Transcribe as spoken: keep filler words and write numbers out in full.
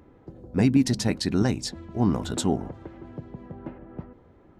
may be detected late or not at all.